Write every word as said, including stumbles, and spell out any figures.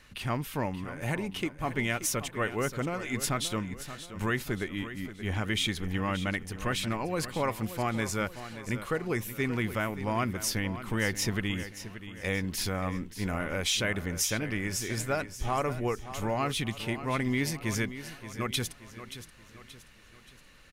come from? How do you keep pumping out such great work? I know that you touched on briefly that you, you, you have issues with your own manic depression. I always quite often find there's a, an incredibly thinly veiled line between creativity and, um, you know, a shade of insanity. Is, is that part of what drives you to keep writing music? Is it not just...